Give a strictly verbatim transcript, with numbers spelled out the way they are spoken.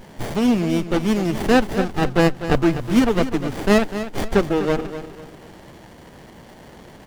вільні і повільні серцем, аби, аби вірувати в усе, що говорить.